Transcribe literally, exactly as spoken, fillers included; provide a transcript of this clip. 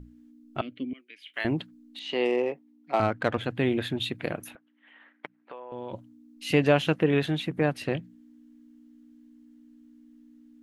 তোমার best friend সে কারোর সাথে রিলেশনশিপে আছে, তো সে যার সাথে রিলেশনশিপে আছে